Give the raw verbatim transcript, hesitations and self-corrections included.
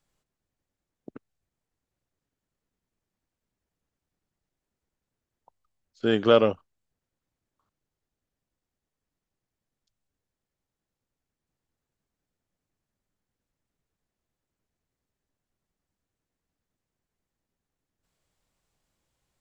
Sí, claro.